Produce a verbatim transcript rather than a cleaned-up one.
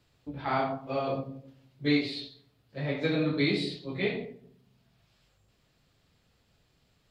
have a base, a hexagonal base. Okay.